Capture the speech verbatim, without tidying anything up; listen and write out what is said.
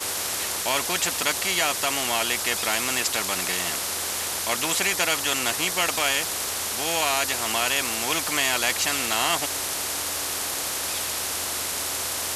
और कुछ तरक्की याफ्ता ममालिक के प्राइम मिनिस्टर बन गए हैं, और दूसरी तरफ जो नहीं पढ़ पाए वो आज हमारे मुल्क में इलेक्शन ना हो